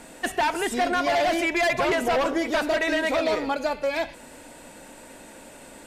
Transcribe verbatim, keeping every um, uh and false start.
Establish करना पड़ेगा CBI को ये सब कस्टडी लेने के लिए। मर जाते हैं